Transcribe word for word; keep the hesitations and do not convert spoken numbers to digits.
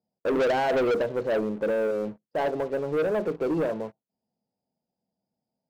el verano, que tal cosa de intro. O sea, como que nos dieron lo que queríamos.